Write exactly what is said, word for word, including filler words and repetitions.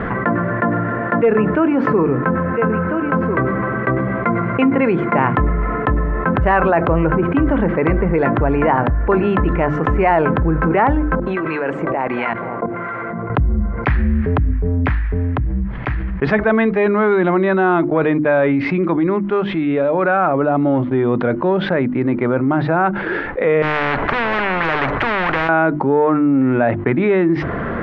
Territorio Sur. Territorio Sur. Entrevista. Charla con los distintos referentes de la actualidad, política, social, cultural y universitaria. Exactamente nueve de la mañana, cuarenta y cinco minutos, y ahora hablamos de otra cosa y tiene que ver más ya eh, con la lectura, con la experiencia.